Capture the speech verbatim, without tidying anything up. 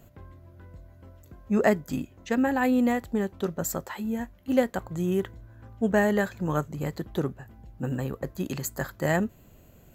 يؤدي جمع العينات من التربة السطحية إلى تقدير مبالغ لمغذيات التربة، مما يؤدي إلى استخدام